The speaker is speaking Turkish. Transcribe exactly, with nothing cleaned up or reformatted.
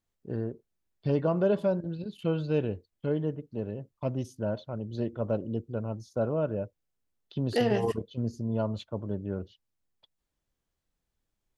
E, Peygamber Efendimizin sözleri, söyledikleri hadisler, hani bize kadar iletilen hadisler var ya, kimisini Evet. doğru, kimisini yanlış kabul ediyoruz.